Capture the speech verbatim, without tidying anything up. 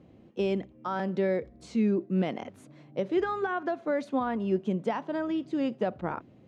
in under two minutes. If you don't love the first one, you can definitely tweak the prompt.